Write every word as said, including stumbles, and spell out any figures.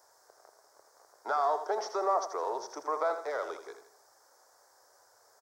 Now pinch the nostrils to prevent air leakage.